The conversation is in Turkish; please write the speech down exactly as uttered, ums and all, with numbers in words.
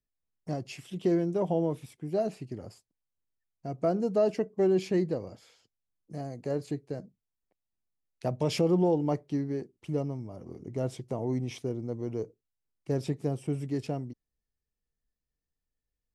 Ya çiftlik evinde home office güzel fikir aslında. Ya bende daha çok böyle şey de var. Yani gerçekten ya başarılı olmak gibi bir planım var böyle. Gerçekten oyun işlerinde böyle gerçekten sözü geçen bir